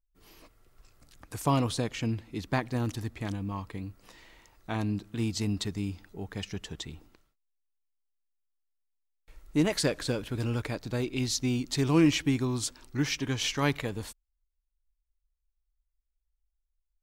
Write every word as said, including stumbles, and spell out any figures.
The final section is back down to the piano marking and leads into the orchestra tutti. The next excerpt we're going to look at today is the Till Eulenspiegel's Lustiger Streicher, the